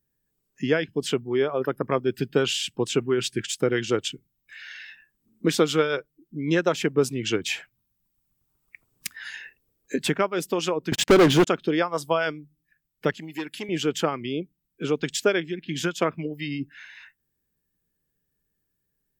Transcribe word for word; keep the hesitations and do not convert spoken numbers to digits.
Ja ich potrzebuję, ale tak naprawdę ty też potrzebujesz tych czterech rzeczy. Myślę, że nie da się bez nich żyć. Ciekawe jest to, że o tych czterech rzeczach, które ja nazwałem takimi wielkimi rzeczami, że o tych czterech wielkich rzeczach mówi